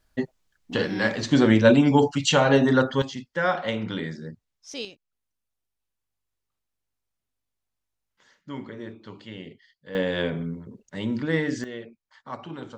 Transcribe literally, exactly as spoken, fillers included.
Cioè, Mm, la- scusami, la lingua ufficiale della tua città è inglese. sì, Dunque, hai detto che ehm, è inglese. Ah, tu nel